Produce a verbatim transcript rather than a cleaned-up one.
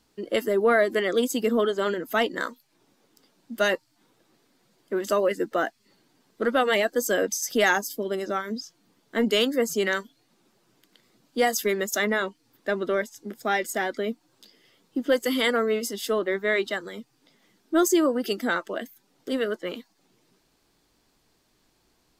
If they were, then at least he could hold his own in a fight now. But there was always a but. What about my episodes? He asked, folding his arms. I'm dangerous, you know. Yes, Remus, I know, Dumbledore replied sadly. He placed a hand on Remus's shoulder very gently. We'll see what we can come up with. Leave it with me.